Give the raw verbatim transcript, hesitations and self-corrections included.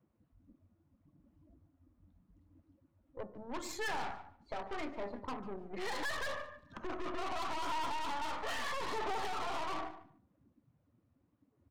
我不是，小慧才是胖子鱼。